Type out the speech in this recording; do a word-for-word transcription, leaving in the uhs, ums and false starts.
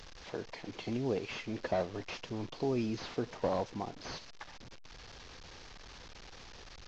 for continuation coverage to employees for twelve months.